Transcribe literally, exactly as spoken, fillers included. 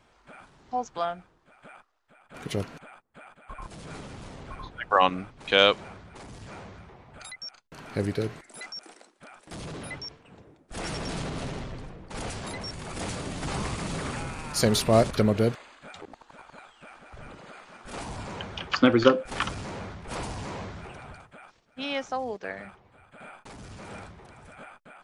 Hole's blown. Good job. Sniper on cap. Heavy dead. Same spot, demo dead. Sniper's up. He is older.